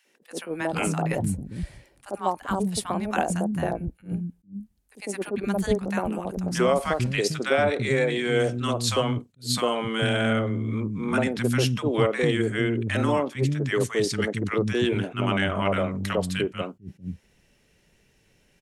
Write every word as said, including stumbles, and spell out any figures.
jag tror mellanstadiet. För att mat, allt försvann ju bara så att mm, det finns ju problematik åt det andra hållet också. Ja, faktiskt. Och där är ju något som, som eh, man inte förstår. Det är ju hur enormt viktigt det är att få i sig mycket protein när man är, har den kroppstypen.